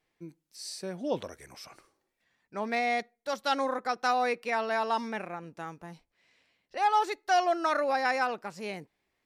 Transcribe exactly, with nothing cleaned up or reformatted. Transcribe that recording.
se huoltorakennus on? No mene tuosta nurkalta oikealle ja Lammenrantaan päin. Siellä on sitten ollut norua ja jalkasien.